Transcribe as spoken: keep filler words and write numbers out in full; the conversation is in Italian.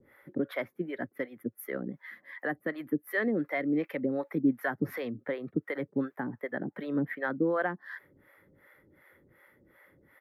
processi di razzializzazione. Razzializzazione è un termine che abbiamo utilizzato sempre in tutte le puntate, dalla prima fino ad ora,